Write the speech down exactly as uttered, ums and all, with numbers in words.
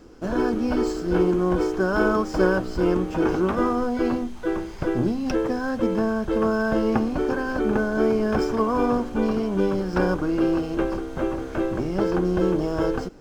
А если он стал совсем чужой, никогда твоих, родная, слов мне не забыть. Без меня